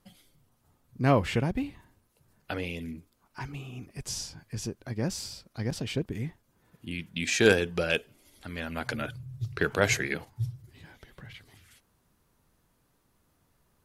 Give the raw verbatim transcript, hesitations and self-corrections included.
No, should I be? I mean, I mean, it's is it? I guess, I guess I should be. You you should, but I mean, I'm not gonna peer pressure you. Yeah, peer pressure me.